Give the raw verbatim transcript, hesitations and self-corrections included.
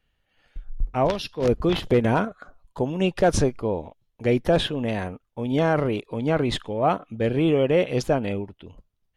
Ahozko ekoizpena komunikatzeko gaitasunean oinarri-oinarrizkoa berriro ere ez da neurtu.